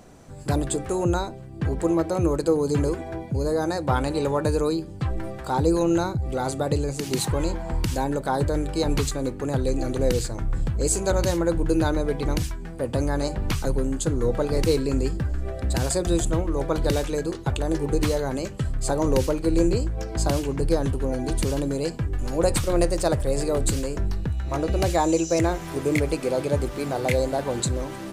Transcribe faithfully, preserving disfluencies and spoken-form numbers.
దాని చుట్టూ ఉన్న ఉప్పును మొత్తం నోటితో ఊదిండు. ఊదగానే బాగానే నిలబడ్డది రోయ్. ఖాళీగా ఉన్న గ్లాస్ బాటిల్స్ తీసుకొని దాంట్లో కాగితానికి అంటించిన నిప్పుని అల్లి అందులో వేసాం. వేసిన తర్వాత ఏమంటే గుడ్డుని దాని మీద పెట్టినాం. పెట్టంగానే అది కొంచెం లోపలికి అయితే వెళ్ళింది. చాలాసేపు చూసినాం, లోపలికి వెళ్ళట్లేదు. అట్లానే గుడ్డు తీయగానే సగం లోపలికి వెళ్ళింది, సగం గుడ్డుకి అంటుకునింది. చూడండి మీరే. మూడు ఎక్స్పెరిమెంట్ అయితే చాలా క్రేజీగా వచ్చింది. మండుతున్న క్యాండిల్ పైన గుడ్డుని పెట్టి గిరాగిరా తిప్పి నల్లగా అయిందాక ఉంచినాం.